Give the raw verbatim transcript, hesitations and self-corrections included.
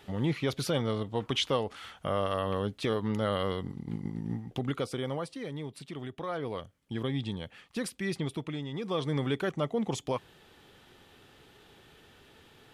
У них, я специально почитал э, те э, публикации РИА Новостей, они вот цитировали правила Евровидения. Текст песни, выступления не должны навлекать на конкурс плохого.